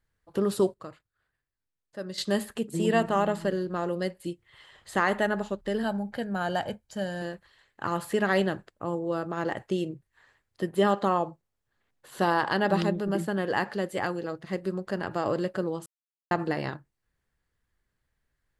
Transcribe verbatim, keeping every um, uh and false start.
له سكر، فمش ناس كتيرة تعرف مم. المعلومات دي. ساعات انا بحط لها ممكن معلقة آه، عصير عنب او معلقتين، تديها طعم. فانا بحب مم. مثلا الاكلة دي قوي، لو تحبي ممكن ابقى اقول لك الوصفة كاملة يعني.